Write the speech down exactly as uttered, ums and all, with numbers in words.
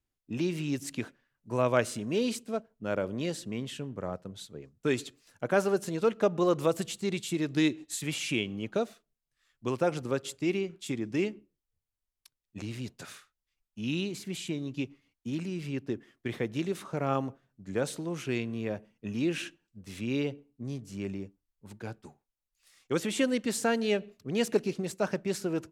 левитских, глава семейства наравне с меньшим братом своим. То есть, оказывается, не только было двадцать четыре череды священников, было также двадцать четыре череды левитов. И священники, и левиты приходили в храм для служения лишь две недели в году. И вот Священное Писание в нескольких местах описывает,